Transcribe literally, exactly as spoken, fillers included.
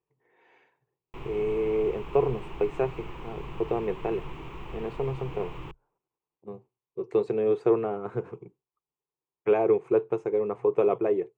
Eh, entornos, paisajes, ah, fotos ambientales. En eso nos centramos. No. Entonces no voy a usar una, claro, un flash para sacar una foto a la playa.